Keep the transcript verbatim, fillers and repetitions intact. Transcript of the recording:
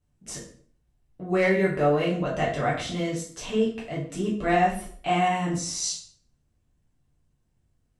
where you're going, what that direction is, take a deep breath and